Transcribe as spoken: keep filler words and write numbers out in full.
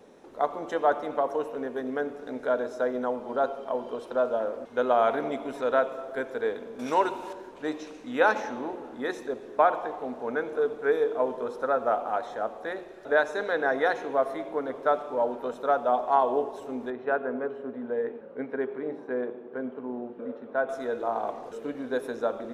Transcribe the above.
Acum ceva timp a fost un eveniment în care s-a inaugurat autostrada de la Râmnicu Sărat către nord. Deci Iașiul este parte componentă pe autostrada A șapte. De asemenea, Iașiul va fi conectat cu autostrada A opt. Sunt deja demersurile întreprinse pentru licitație la studiu de fezabilitate.